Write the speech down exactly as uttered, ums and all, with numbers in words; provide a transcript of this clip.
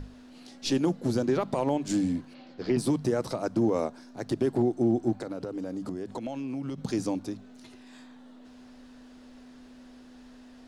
Chez nos cousins, déjà parlons du réseau Théâtre Ado à, à Québec, au, au, au Canada, Mélanie Goyette. Comment nous le présenter?